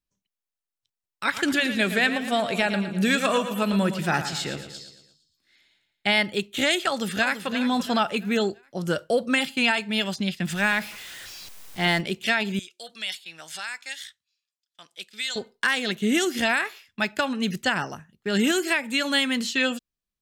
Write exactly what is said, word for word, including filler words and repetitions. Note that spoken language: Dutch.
achtentwintig november van, gaan de deuren open van de motivatieservice. En ik kreeg al de vraag van iemand van, nou, ik wil, of de opmerking eigenlijk meer, was niet echt een vraag. En ik krijg die opmerking wel vaker. Van, ik wil eigenlijk heel graag, maar ik kan het niet betalen. Ik wil heel graag deelnemen in de service,